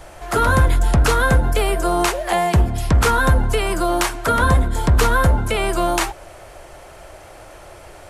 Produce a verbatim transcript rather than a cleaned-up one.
Contigo, ey, contigo, con, contigo.